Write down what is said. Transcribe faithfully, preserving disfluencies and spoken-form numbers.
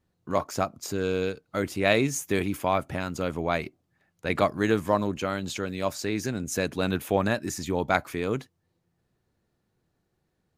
rocks up to O T As, thirty-five pounds overweight. They got rid of Ronald Jones during the offseason and said, Leonard Fournette, this is your backfield.